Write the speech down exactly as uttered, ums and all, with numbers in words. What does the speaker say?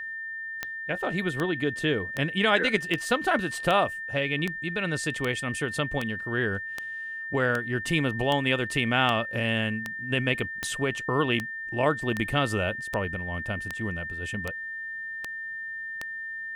Yeah, I thought he was really good too. And you know, I sure. think it's it's sometimes it's tough, Hagen. You you've been in this situation, I'm sure, at some point in your career, where your team has blown the other team out, and they make a switch early, largely because of that. It's probably been a long time since you were in that position, but